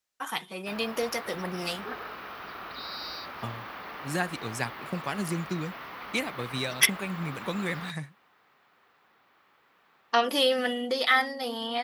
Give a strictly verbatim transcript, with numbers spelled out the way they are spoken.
Có khoảng thời gian riêng tư cho tự mình nè. Ờ, thực ra thì ở rạp cũng không quá là riêng tư ấy, ý là bởi vì, ờ, xung quanh mình vẫn có người mà. Ờ, thì mình đi ăn nè.